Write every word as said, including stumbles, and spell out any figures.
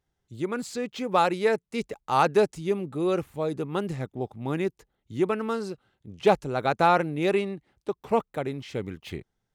یِمن سۭتۍ چھِ واریاہ تِتھۍ عادت یِم غٲر فٲیدٕ مند ہیٚکوکھ مٲنِتھ، یِمن منٛز جَتھ لگاتار نیرٕنۍ تہٕ کھرٛۄکھ کڑٕنۍ شٲمِل چھِ۔